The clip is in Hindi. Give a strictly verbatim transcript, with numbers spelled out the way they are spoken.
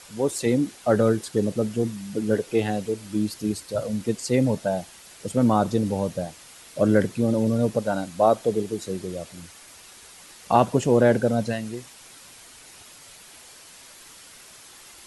वो सेम अडल्ट्स के, मतलब जो लड़के हैं जो बीस तीस उनके सेम होता है, उसमें मार्जिन बहुत है। और लड़कियों ने उन्होंने ऊपर जाना है। बात तो बिल्कुल सही कही आपने। आप कुछ और ऐड करना चाहेंगे?